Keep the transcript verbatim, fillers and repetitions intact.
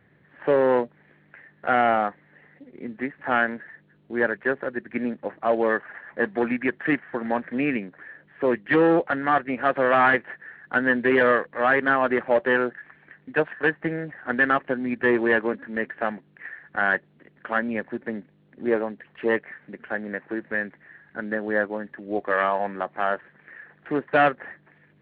So uh, in this time, we are just at the beginning of our uh, Bolivia trip for month meeting. So Joe and Martin have arrived, and then they are right now at the hotel just resting, and then after midday we are going to make some uh, climbing equipment. We are going to check the climbing equipment, and then we are going to walk around La Paz to start